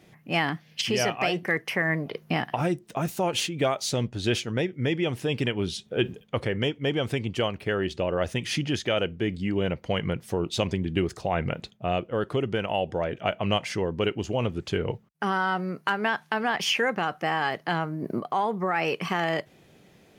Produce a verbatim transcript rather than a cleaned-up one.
Yeah, she's yeah, a baker I, turned. Yeah, I, I thought she got some position, or maybe maybe I'm thinking it was uh, okay. Maybe, maybe I'm thinking John Kerry's daughter. I think she just got a big U N appointment for something to do with climate, uh, or it could have been Albright. I, I'm not sure, but it was one of the two. Um, I'm not. I'm not sure about that. Um, Albright had